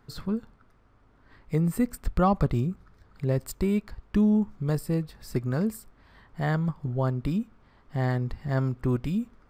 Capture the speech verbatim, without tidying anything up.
useful. In sixth property, let's take two message signals M one T and M two T